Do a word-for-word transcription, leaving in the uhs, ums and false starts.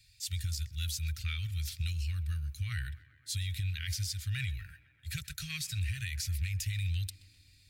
It's because it lives in the cloud with no hardware required, so you can access it from anywhere. You cut the cost and headaches of maintaining multiple